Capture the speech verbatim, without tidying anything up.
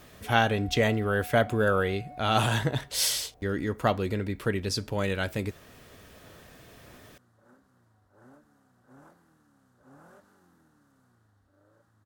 had in January or February, uh, you're you're probably going to be pretty disappointed. I think.